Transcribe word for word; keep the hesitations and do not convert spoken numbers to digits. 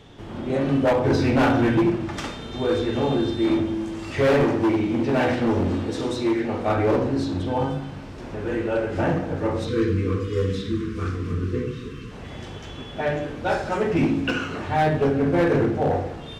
I am Doctor Srinath Reddy, who, as you know, is the chair of the International Association of Cardiologists and so on. A very learned man, a professor in the Ortho Institute of other things. And that committee had prepared a report